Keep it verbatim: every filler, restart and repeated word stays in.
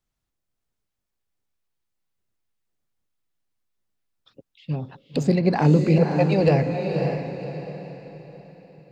अच्छा, तो फिर लेकिन आलू पीला पीला नहीं हो जाएगा?